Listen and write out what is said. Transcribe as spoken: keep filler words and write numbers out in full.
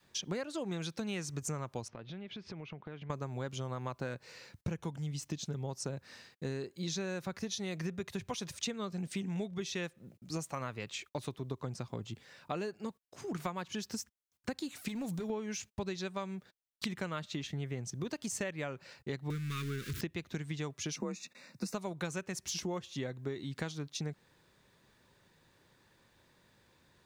Bo ja rozumiem, że to nie jest zbyt znana postać, że nie wszyscy muszą kojarzyć Madame Web, że ona ma te prekognitywistyczne moce yy, i że faktycznie gdyby ktoś poszedł w ciemno na ten film, mógłby się zastanawiać, o co tu do końca chodzi. Ale no kurwa mać, przecież to jest, takich filmów było już, podejrzewam, kilkanaście, jeśli nie więcej. Był taki serial, jak byłem mały, o typie, który widział przyszłość, dostawał gazetę z przyszłości jakby i każdy odcinek